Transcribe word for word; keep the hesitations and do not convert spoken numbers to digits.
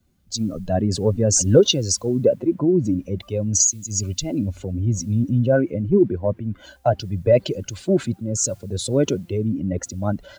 That is obvious. Loche has scored three goals in eight games since he's returning from his knee injury, and he will be hoping uh, to be back uh, to full fitness uh, for the Soweto derby next month.